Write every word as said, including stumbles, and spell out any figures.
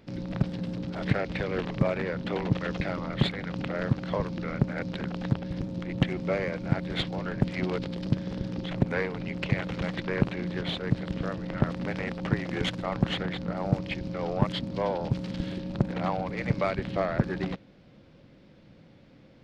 I try to tell everybody, I told them every time I've seen them, if I ever caught them doing that, it'd be too bad. I just wondered if you would, someday when you can, the next day or two, just say confirming our many previous conversations. I want you to know once and for all that I want anybody fired that even